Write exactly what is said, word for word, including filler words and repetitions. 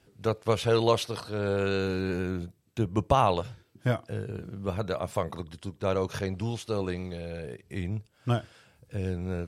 Dat was heel lastig uh, te bepalen. Ja. Uh, we hadden aanvankelijk natuurlijk daar ook geen doelstelling uh, in. Nee. En uh,